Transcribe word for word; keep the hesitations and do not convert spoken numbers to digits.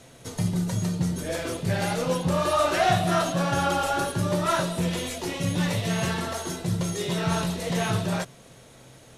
Eu quero morrer cantando assim que nem ela, minha criança.